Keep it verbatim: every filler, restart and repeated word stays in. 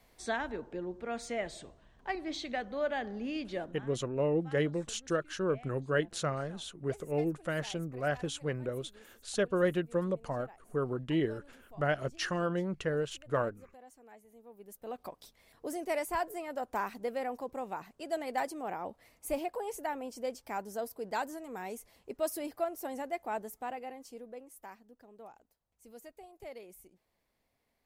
Pelo processo, a investigadora Lídia. It was a low, gabled structure of no great size, with old-fashioned lattice windows separated from the park, where were deer, by a charming terraced garden. Os interessados em adotar deverão comprovar idoneidade moral, ser reconhecidamente dedicados aos cuidados animais e possuir condições adequadas para garantir o bem-estar do cão doado. Se você tem interesse